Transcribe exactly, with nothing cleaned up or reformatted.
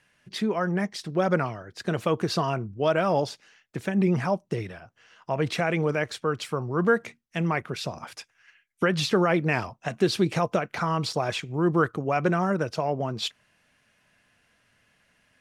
to our next webinar. It's going to focus on what else? Defending health data. I'll be chatting with experts from Rubrik and Microsoft. Register right now at thisweekhealth dot com slash Rubrik webinar. That's all one.